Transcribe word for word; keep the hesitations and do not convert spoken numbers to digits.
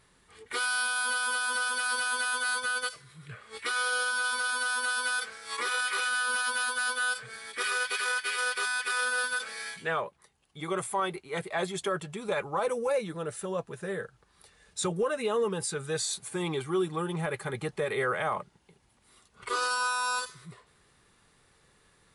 Now, you're going to find, as you start to do that, right away you're going to fill up with air. So one of the elements of this thing is really learning how to kind of get that air out.